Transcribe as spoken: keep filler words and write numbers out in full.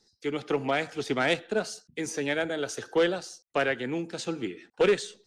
que nuestros maestros y maestras enseñarán en las escuelas para que nunca se olvide. Por eso,